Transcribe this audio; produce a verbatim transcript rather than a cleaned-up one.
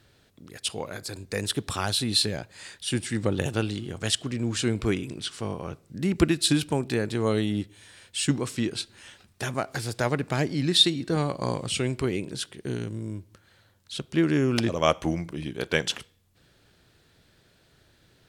jeg tror, at den danske presse især synes, vi var latterlige, og hvad skulle de nu synge på engelsk for? Og lige på det tidspunkt der, det var i syvogfirs, der var, altså, der var det bare illeset at, at synge på engelsk. Øhm, så blev det jo lidt... Og der var et boom af dansk